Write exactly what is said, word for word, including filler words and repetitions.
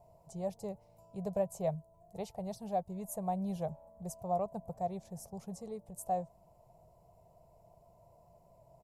надежде и доброте. Речь, конечно же, о певице Маниже, бесповоротно покорившей слушателей, представив